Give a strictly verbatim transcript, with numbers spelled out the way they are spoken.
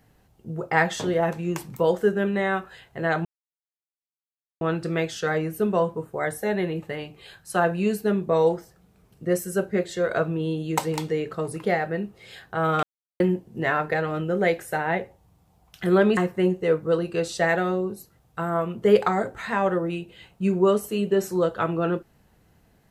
Actually, I've used both of them now, and I wanted to make sure I used them both before I said anything. So I've used them both. This is a picture of me using the Cozy Cabin. Um, and now I've got on the Lakeside. And let me, I think they're really good shadows. Um, they are powdery. You will see this look. I'm going to